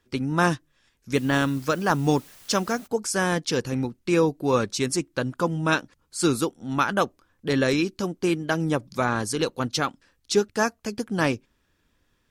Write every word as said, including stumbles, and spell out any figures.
tính ma, Việt Nam vẫn là một trong các quốc gia trở thành mục tiêu của chiến dịch tấn công mạng sử dụng mã độc để lấy thông tin đăng nhập và dữ liệu quan trọng. Trước các thách thức này,